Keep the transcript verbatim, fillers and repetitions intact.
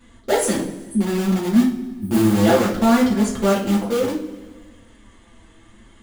Listen. No reply to this polite inquiry.